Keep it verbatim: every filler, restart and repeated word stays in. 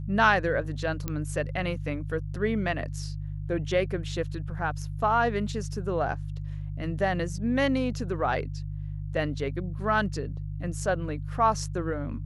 Neither of the gentlemen said anything for three minutes, though Jacob shifted perhaps five inches to the left, and then as many to the right. Then Jacob grunted and suddenly crossed the room,